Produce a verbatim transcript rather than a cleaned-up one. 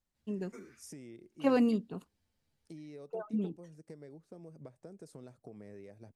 Lindo. Sí, Qué y bonito, Y qué otro tipo, bonito. pues, que me gusta mu- bastante son las comedias. Las